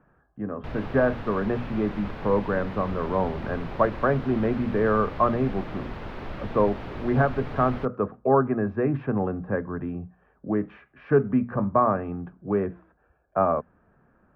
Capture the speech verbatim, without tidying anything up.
you know, suggest or initiate these programs on their own. And quite frankly, maybe they're unable to. So we have this concept of organizational integrity, which should be combined with uh,